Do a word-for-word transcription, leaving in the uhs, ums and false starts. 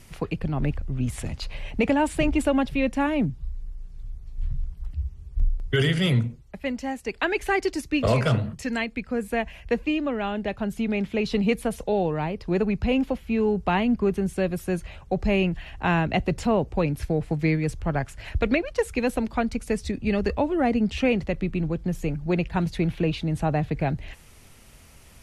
for Economic Research. Nicholas, thank you so much for your time. Good evening. Fantastic. I'm excited to speak Welcome. to you tonight because uh, the theme around uh, consumer inflation hits us all, right? Whether we're paying for fuel, buying goods and services, or paying um, at the till points for, for various products. But maybe just give us some context as to, you know, the overriding trend that we've been witnessing when it comes to inflation in South Africa.